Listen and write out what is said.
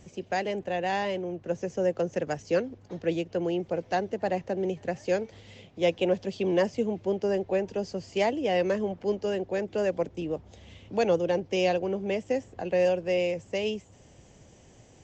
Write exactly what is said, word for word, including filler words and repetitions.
municipal entrará en un proceso de conservación, un proyecto muy importante para esta administración, ya que nuestro gimnasio es un punto de encuentro social y además un punto de encuentro deportivo. Bueno, durante algunos meses, alrededor de seis